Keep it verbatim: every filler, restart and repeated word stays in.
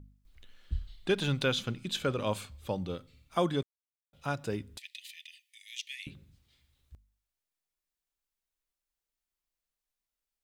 Dit is een test van iets verderaf van de audio A T twintig veertig U S B.